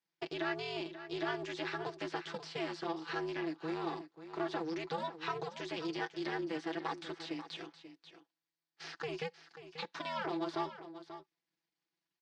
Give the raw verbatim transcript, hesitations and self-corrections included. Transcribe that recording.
이란이 이란 주재 한국 대사 초치해서 항의를 했고요. 그러자 우리도 한국 주재 이란, 이란 대사를 맞초치했죠. 그 이게 해프닝을 넘어서